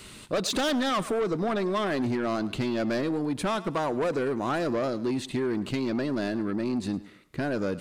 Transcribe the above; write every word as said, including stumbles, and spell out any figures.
Well, it's time now for the Morning Line here on K M A. When we talk about weather, Iowa, at least here in K M A land, remains in kind of a